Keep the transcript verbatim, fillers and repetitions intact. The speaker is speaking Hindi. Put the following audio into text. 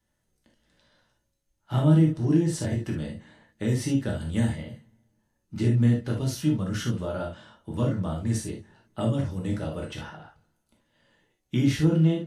हमारे पूरे साहित्य में ऐसी कहानियां हैं जिनमें तपस्वी मनुष्यों द्वारा वर मांगने से अमर होने का वर चाहा। ईश्वर ने